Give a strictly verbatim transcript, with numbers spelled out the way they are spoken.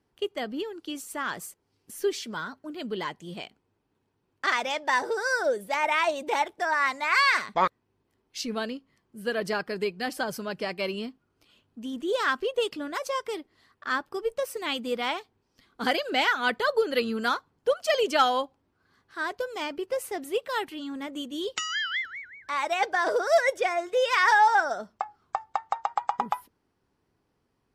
कि तभी उनकी सास सुषमा उन्हें बुलाती है। अरे बहू, जरा इधर तो आना। शिवानी, जरा जाकर देखना सासू माँ क्या कह रही हैं। दीदी आप ही देख लो ना जाकर, आपको भी तो सुनाई दे रहा है। अरे मैं आटा गूंद रही हूँ ना, तुम चली जाओ। हाँ तो मैं भी तो सब्जी काट रही हूँ ना दीदी। अरे बहू जल्दी आओ।